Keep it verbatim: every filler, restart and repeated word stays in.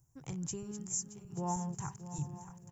engines Wong Tuck Yim